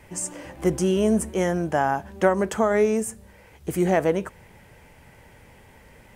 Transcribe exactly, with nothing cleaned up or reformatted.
The deans in the dormitories, if you have any